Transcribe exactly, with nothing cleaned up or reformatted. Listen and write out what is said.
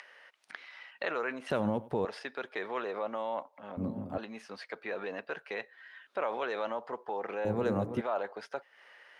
E loro iniziavano a opporsi perché volevano, eh, no, all'inizio non si capiva bene perché, però volevano proporre, volevano attivare questa